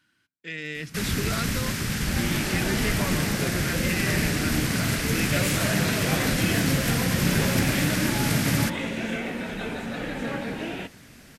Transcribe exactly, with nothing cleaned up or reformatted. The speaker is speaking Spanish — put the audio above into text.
eh, estés sudando y quieres que conozca que nadie dedicado a